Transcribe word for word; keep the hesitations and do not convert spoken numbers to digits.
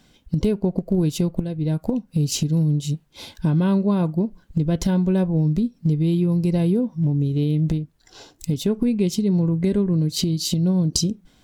nteekwa okukuwa ekyokulabirako ekirungi. Amangu ago ne batambula bombi ne beeyongerayo mu mirembe. Ekyokuyiga ekiri mu lugero luno kye kino nti